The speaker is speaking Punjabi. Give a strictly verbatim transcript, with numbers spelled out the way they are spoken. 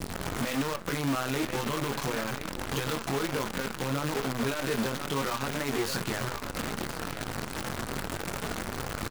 ਮੈਨੂੰ ਆਪਣੀ ਮਾਂ ਲਈ ਉਦੋਂ ਦੁੱਖ ਹੋਇਆ ਜਦੋਂ ਕੋਈ ਡਾਕਟਰ ਉਹਨਾਂ ਨੂੰ ਉਂਗਲਾਂ ਦੇ ਦਰਦ ਤੋਂ ਰਾਹਤ ਨਹੀਂ ਦੇ ਸਕਿਆ।